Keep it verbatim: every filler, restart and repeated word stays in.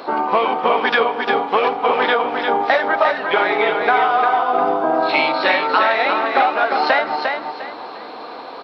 Everybody's doing it now. She says I ain't got a sense.